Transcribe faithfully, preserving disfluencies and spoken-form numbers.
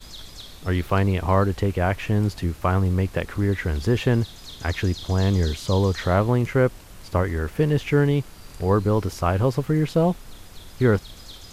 Are you finding it hard to take actions to finally make that career transition, actually plan your solo traveling trip, start your fitness journey, or build a side hustle for yourself? Here are